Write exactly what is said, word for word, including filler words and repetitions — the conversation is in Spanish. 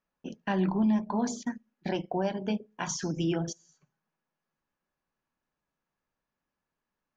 alguna cosa recuerde a su Dios.